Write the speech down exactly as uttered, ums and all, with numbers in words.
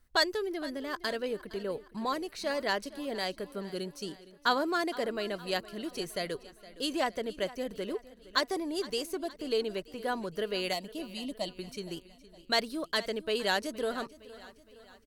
పంతొమ్మిది వందల అరవై ఒకటిలో మానెక్ షా రాజకీయ నాయకత్వం గురించి అవమానకరమైన వ్యాఖ్యలు చేశాడు, ఇది అతని ప్రత్యర్థులు అతనిని దేశభక్తి లేని వ్యక్తిగా ముద్ర వేయడానికి వీలు కల్పించింది, మరియు అతనిపై రాజద్రోహం